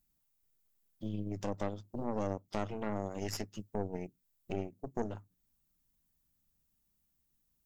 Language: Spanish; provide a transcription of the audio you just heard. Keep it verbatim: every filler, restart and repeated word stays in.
y tratar como de adaptarla a ese tipo de, de cúpula.